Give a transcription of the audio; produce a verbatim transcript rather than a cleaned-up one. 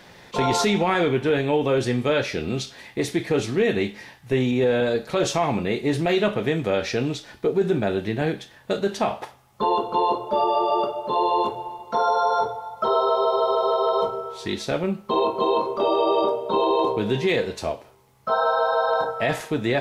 So you see why we were doing all those inversions. It's because really the uh, close harmony is made up of inversions, but with the melody note at the top. C seven with the G at the top, F with the F